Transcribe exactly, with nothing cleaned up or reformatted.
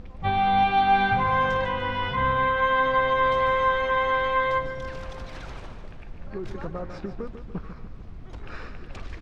You think I'm not stupid?